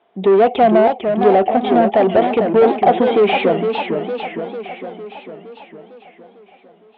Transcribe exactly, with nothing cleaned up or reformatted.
de Yakama de la Continental Basketball Association.